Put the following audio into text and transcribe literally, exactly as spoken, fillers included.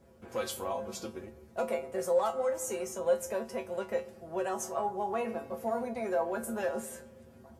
Place for all of us to be. Okay, there's a lot more to see, so let's go take a look at what else. Oh, well, wait a minute. Before we do, though, what's this?